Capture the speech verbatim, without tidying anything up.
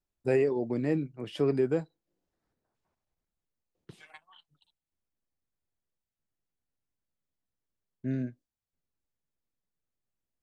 زي اوبونيل والشغل ده. امم.